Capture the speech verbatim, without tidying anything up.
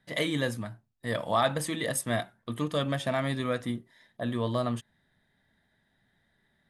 اي لازمه هي، وقعد بس يقول لي اسماء. قلت له طيب ماشي، انا اعمل ايه دلوقتي؟ قال لي والله انا مش